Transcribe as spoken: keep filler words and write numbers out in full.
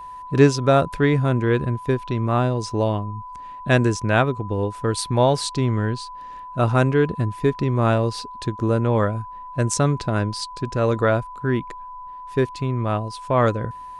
It is about three hundred fifty miles long and is navigable for small steamers one hundred fifty miles to Glenora and sometimes to Telegraph Creek, fifteen miles farther.